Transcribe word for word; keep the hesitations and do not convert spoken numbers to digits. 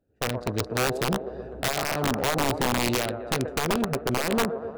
France are just awesome. Um, I'm using the uh, ten twenty at the moment.